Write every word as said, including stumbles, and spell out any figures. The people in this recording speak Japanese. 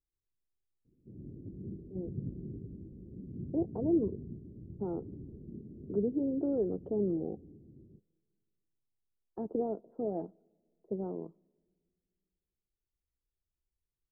うん。え、あれもさ、グリフィンドールの剣も、あ、違う、そうや。違うわ。